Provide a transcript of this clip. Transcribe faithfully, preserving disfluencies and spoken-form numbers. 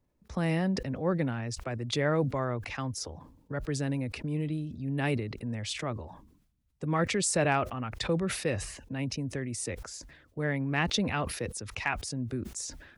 planned and organized by the Jarrow Borough Council, representing a community united in their struggle. The marchers set out on October fifth, nineteen thirty-six, wearing matching outfits of caps and boots,